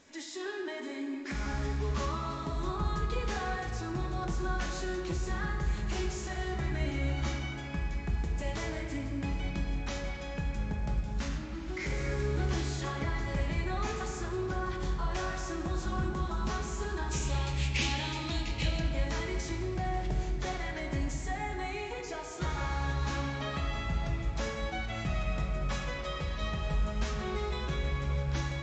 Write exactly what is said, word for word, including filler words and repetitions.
Düşünmedin kaybol gider tüm umutlar, çünkü sen hiç sevmemeyi denemedin. Kırılmış hayallerin ortasında ararsın huzur, bulamazsın asla. Karanlık gölgeler içinde denemedin sevmeyi hiç asla.